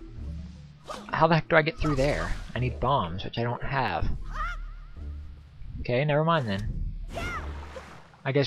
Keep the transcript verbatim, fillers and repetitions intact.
How the heck do I get through there? I need bombs, which I don't have. Okay, never mind then. I guess